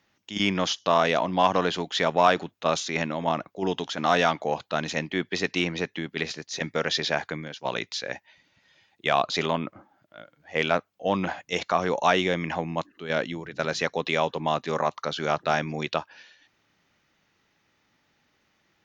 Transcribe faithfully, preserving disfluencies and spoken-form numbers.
kiinnostaa ja on mahdollisuuksia vaikuttaa siihen oman kulutuksen ajankohtaan, niin sen tyyppiset ihmiset tyypillisesti sen pörssisähkön myös valitsee. Ja silloin heillä on ehkä jo aiemmin hommattuja juuri tällaisia kotiautomaatioratkaisuja tai muita,